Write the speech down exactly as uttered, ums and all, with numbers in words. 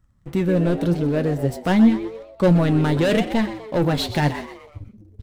en otros lugares de España, como en Mallorca o Baixcara.